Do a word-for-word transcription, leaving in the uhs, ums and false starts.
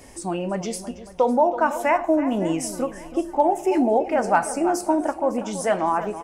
Edson Lima diz que tomou café com o ministro que confirmou que as vacinas contra a covid dezenove